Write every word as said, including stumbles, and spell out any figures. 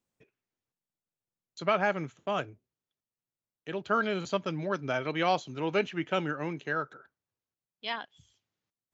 It's about having fun. It'll turn into something more than that. It'll be awesome. It'll eventually become your own character. Yes.